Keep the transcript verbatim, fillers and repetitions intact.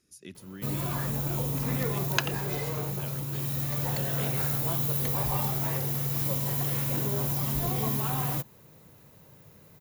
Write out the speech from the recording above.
it's really about